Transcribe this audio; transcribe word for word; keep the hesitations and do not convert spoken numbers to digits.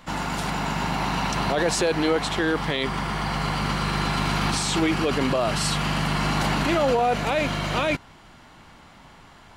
Like I said, new exterior paint. Sweet looking bus. You know what? I, I